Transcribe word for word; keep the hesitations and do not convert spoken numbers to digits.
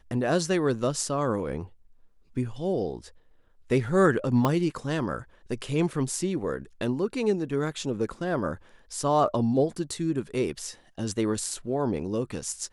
And as they were thus sorrowing, behold, they heard a mighty clamor that came from seaward, and looking in the direction of the clamor, saw a multitude of apes, as they were swarming locusts,